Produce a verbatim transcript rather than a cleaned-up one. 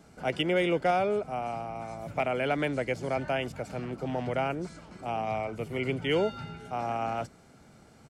Aquí a nivell local, eh, paral·lelament d'aquests noranta anys que estan commemorant, eh, el dos mil vint-i-u, eh,